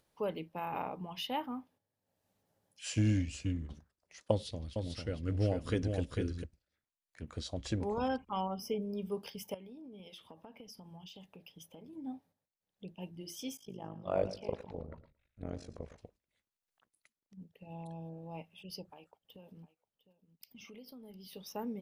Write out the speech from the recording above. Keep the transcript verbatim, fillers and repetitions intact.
Du coup, elle est pas moins chère, hein. Si, si. Je pense que ça reste moins cher. Mais bon, après, de quelques, quelques centimes, quoi. Ouais, enfin, c'est niveau cristalline et je crois pas qu'elle soit moins chère que cristalline, hein. Le pack de six, il a un Ouais, euro et c'est pas quelques. faux. Ouais, c'est pas faux. Donc, euh, ouais, je sais pas, écoute, euh, je voulais ton avis sur ça, mais